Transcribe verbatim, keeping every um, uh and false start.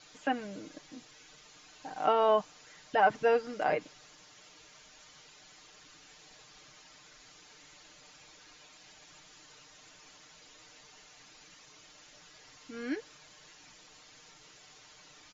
استنى. اه لا، في thousand island. امم